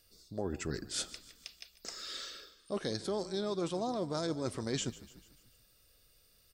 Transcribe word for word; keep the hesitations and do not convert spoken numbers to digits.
mortgage rates. Okay, so, you know, there's a lot of valuable information